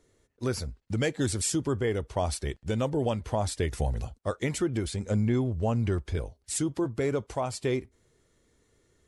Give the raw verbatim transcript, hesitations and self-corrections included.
Listen, the makers of Super Beta Prostate, the number one prostate formula, are introducing a new wonder pill. Super Beta Prostate